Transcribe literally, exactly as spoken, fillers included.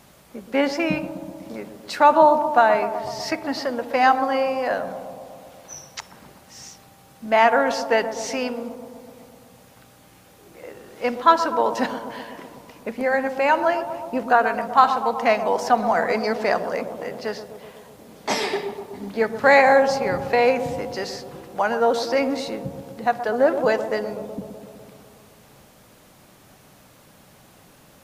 You're busy, you're troubled by sickness in the family, uh, matters that seem impossible to, if you're in a family, you've got an impossible tangle somewhere in your family. It just, your prayers, your faith, it just, one of those things you have to live with, and